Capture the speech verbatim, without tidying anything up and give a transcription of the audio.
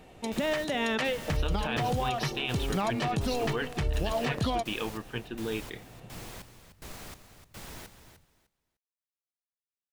Sometimes blank stamps were printed and stored, and the text would be overprinted later.